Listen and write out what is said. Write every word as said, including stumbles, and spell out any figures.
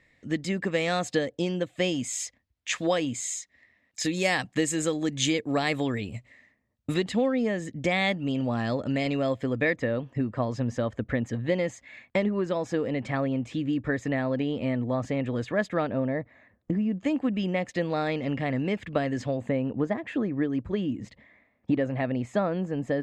the Duke of Aosta in the face twice. So yeah, this is a legit rivalry. Vittoria's dad, meanwhile, Emanuele Filiberto, who calls himself the Prince of Venice, and who is also an Italian T V personality and Los Angeles restaurant owner, who you'd think would be next in line and kind of miffed by this whole thing, was actually really pleased. He doesn't have any sons and says